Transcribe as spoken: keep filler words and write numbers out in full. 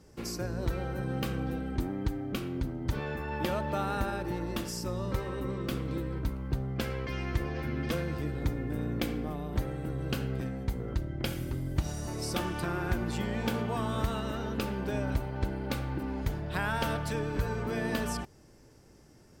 Your body's so new, the human market. Sometimes you wonder how to escape.